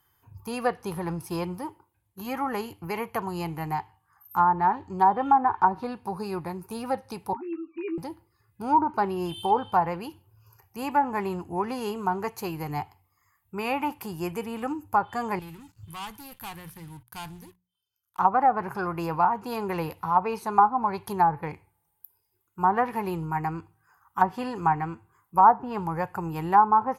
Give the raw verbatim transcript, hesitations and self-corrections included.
தீவர்த்திகளும் சேர்ந்து இருளை விரட்ட முயன்றன. ஆனால் நறுமண அகில் புகையுடன் தீவர்த்தி புகையும் சேர்ந்து மூடு பனியைப் போல் பரவி தீபங்களின் ஒளியை மங்கச் செய்தன. மேடைக்கு எதிரிலும் பக்கங்களிலும் வாத்தியக்காரர்கள் உட்கார்ந்து அவரவர்களுடைய வாத்தியங்களை ஆவேசமாக முழக்கினார்கள். மலர்களின் மனம், அகில் மனம், வாத்திய முழக்கம் எல்லாமாக